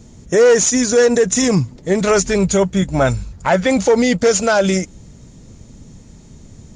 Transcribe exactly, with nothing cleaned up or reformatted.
Hey, Sizwe and the team. Interesting topic, man. I think for me personally,